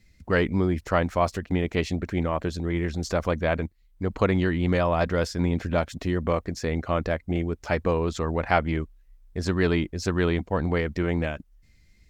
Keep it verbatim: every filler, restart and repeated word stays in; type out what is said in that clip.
great. And we try and foster communication between authors and readers and stuff like that. And, you know, putting your email address in the introduction to your book and saying, contact me with typos or what have you is a really, is a really important way of doing that.